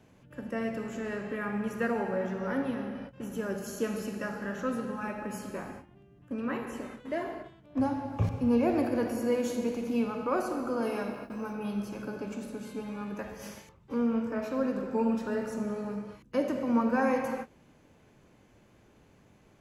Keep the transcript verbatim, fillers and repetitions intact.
когда это уже прям нездоровое желание сделать всем всегда хорошо, забывая про себя. Понимаете? Да? Да. И, наверное, когда ты задаешь себе такие вопросы в голове в моменте, когда чувствуешь себя немного так, м-м, хорошо ли другому человеку со мной, это помогает